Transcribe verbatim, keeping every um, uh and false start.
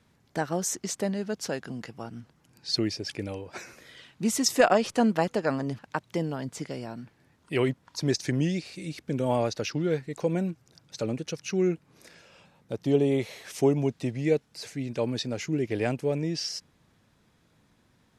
Daraus ist eine Überzeugung geworden. So ist es, genau. Wie ist es für euch dann weitergegangen ab den neunziger Jahren? Ja, ich, zumindest für mich, ich bin da aus der Schule gekommen, aus der Landwirtschaftsschule. Natürlich voll motiviert, wie damals in der Schule gelernt worden ist.